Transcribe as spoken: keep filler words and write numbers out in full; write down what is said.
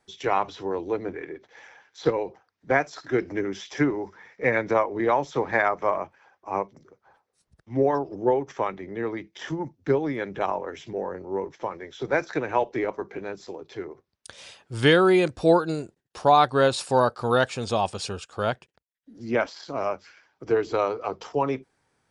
jobs were eliminated. So that's good news too. And uh, we also have uh, uh, more road funding, nearly two billion dollars more in road funding. So that's going to help the Upper Peninsula too. Very important progress for our corrections officers, correct? Yes. Uh, there's a, a twenty